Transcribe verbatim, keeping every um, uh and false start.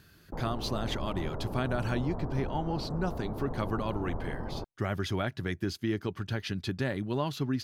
com slash audio to find out how you can pay almost nothing for covered auto repairs. Drivers who activate this vehicle protection today will also receive